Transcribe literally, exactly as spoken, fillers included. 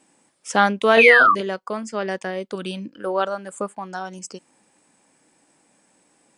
Santuario de la Consolata de Turín, lugar donde fue fundado el instituto.